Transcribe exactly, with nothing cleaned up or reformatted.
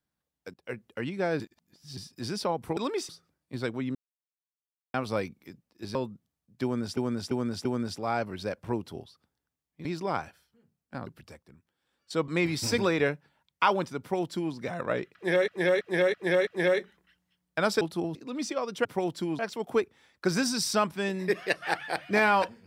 are, are you guys, is, is this all pro? Let me see. He's like, what do you mean? I was like, is it doing this, doing this, doing this, doing this live, or is that Pro Tools? And he's live. I don't protect him. So maybe six later, I went to the Pro Tools guy, right? Yeah, yeah, yeah, yeah, yeah. And I said, Pro Tools, let me see all the track Pro Tools tracks real quick, because this is something. Now,